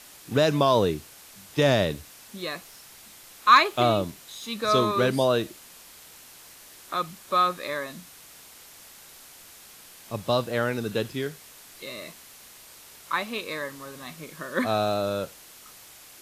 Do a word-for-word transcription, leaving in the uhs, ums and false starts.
Red Molly, dead. Yes. I think um, she goes so Red Molly above Eren. Above Eren in the dead tier? Yeah. I hate Eren more than I hate her. Uh,